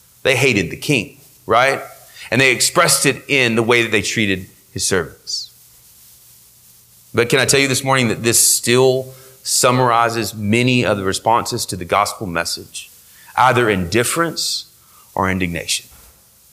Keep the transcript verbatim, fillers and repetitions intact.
They hated the king, right? And they expressed it in the way that they treated his servants. But can I tell you this morning that this still summarizes many of the responses to the gospel message, either indifference or indignation.